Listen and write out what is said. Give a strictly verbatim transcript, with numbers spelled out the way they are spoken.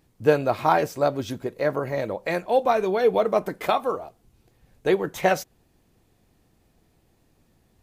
than the highest levels you could ever handle. And oh, by the way, what about the cover-up? They were testing